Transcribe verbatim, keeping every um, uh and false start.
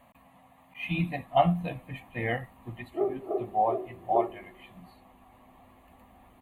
She is an unselfish player who distributes the ball in all directions.